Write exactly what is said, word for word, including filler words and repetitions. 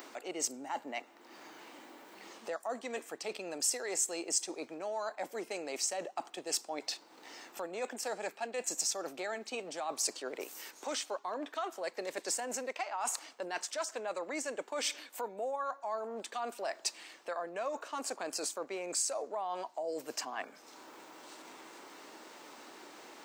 It is maddening. Their argument for taking them seriously is to ignore everything they've said up to this point. For neoconservative pundits, it's a sort of guaranteed job security. Push for armed conflict, and if it descends into chaos, then that's just another reason to push for more armed conflict. There are no consequences for being so wrong all the time.